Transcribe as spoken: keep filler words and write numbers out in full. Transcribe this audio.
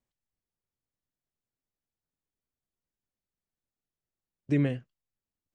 Dime.